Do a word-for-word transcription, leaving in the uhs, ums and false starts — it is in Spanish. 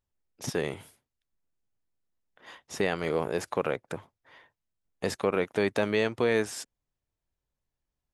Sí, sí, amigo, es correcto. Es correcto. Y también, pues,